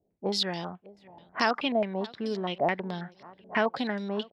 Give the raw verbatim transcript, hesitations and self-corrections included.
Israel. How can I make you like Admah? How can I make